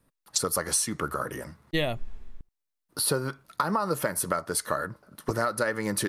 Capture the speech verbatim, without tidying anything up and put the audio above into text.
So it's like a super guardian. Yeah. So th- I'm on the fence about this card without diving into